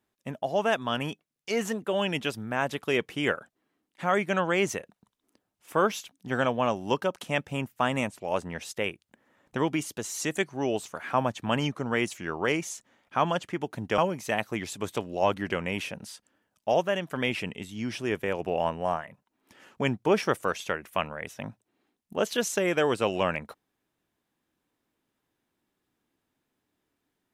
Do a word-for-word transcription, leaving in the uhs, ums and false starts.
And all that money isn't going to just magically appear. How are you going to raise it? First, you're going to want to look up campaign finance laws in your state. There will be specific rules for how much money you can raise for your race, how much people can donate, how exactly you're supposed to log your donations. All that information is usually available online. When Bush first started fundraising, let's just say there was a learning curve.